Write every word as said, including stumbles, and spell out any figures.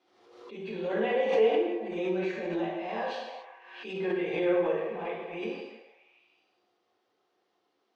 Did you learn anything? The Englishman asked, eager to hear what it might be.